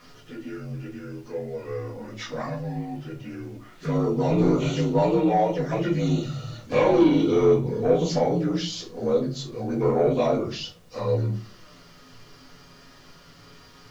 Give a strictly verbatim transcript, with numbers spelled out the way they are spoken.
Did you did you go on a, on a travel? Did you you're a runner? Did you run a lot, or how did you? No, we, uh, all the soldiers went. We were all divers. Um,